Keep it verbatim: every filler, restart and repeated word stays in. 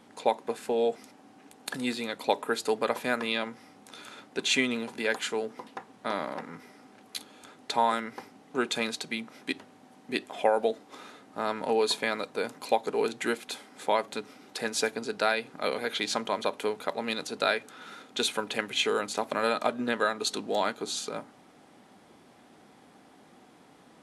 clock before and using a clock crystal, but I found the um the tuning of the actual um, time routines to be a bit bit horrible. Um, I always found that the clock would always drift five to ten seconds a day, or actually sometimes up to a couple of minutes a day, just from temperature and stuff. And I I'd never understood why, because uh,